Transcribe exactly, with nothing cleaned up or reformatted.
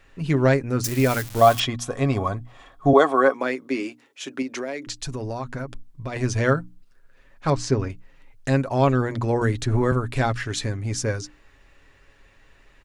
You write in those idiotic broadsheets that anyone, whoever it might be, should be dragged to the lockup by his hair? How silly. And honor and glory to whoever captures him, he says.